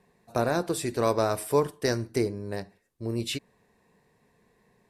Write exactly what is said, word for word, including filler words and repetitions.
Apparato si trova a Forte Antenne, municipio